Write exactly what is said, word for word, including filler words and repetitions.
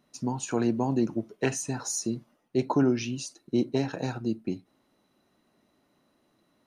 sur les bancs des groupes S R C, écologistes et R R D P.